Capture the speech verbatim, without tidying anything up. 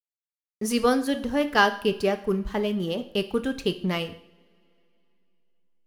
জীৱনযুদ্ধই কাক কেতিয়া কোনফালে নিয়ে একোটো ঠিক নাই